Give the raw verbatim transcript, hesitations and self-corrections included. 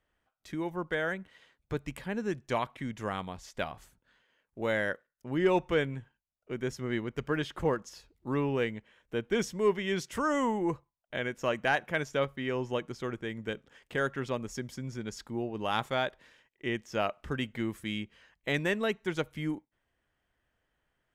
too overbearing, but the kind of the docudrama stuff where we open with this movie with the British courts ruling that this movie is true. And it's like that kind of stuff feels like the sort of thing that characters on The Simpsons in a school would laugh at. It's uh, pretty goofy. And then like there's a few